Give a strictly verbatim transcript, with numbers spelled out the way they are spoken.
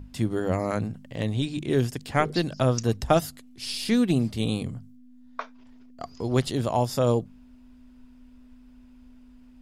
Tiburon, and he is the captain of the Tusk shooting team, which is also